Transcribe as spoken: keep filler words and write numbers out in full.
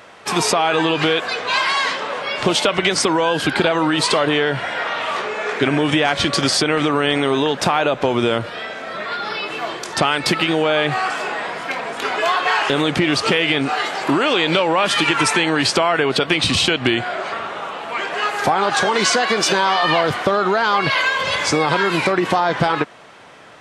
To the side a little bit. Pushed up against the ropes. We could have a restart here. Going to move the action to the center of the ring. They were a little tied up over there. Time ticking away. Emily Peters Kagan really in no rush to get this thing restarted, which I think she should be. Final twenty seconds now of our third round. It's a one thirty-five pound.